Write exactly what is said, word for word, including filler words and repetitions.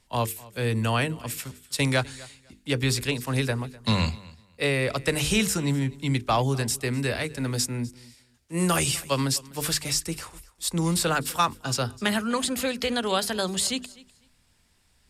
og øh, nøgen, og f- tænker, jeg bliver så grin for en hel Danmark. Mm. Øh, og den er hele tiden i, i mit baghoved, den stemme der, ikke? Den er med sådan, nøj, hvor man, hvorfor skal jeg stikke snuden så langt frem? Altså. Men har du nogensinde følt det, når du også har lavet musik?